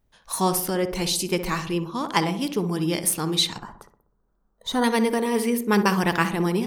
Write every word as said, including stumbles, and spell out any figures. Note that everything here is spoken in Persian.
خواستار تشدید تحریم‌ها علیه جمهوری اسلامی شود. شنوندگان عزیز، من بهار قهرمانی